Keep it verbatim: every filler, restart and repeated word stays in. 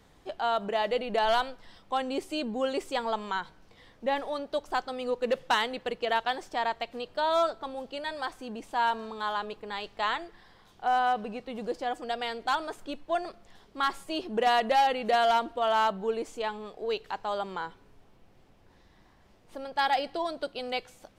uh, berada di dalam kondisi bullish yang lemah. Dan untuk satu minggu ke depan diperkirakan secara teknikal kemungkinan masih bisa mengalami kenaikan. Uh, begitu juga secara fundamental meskipun masih berada di dalam pola bullish yang weak atau lemah. Sementara itu untuk indeks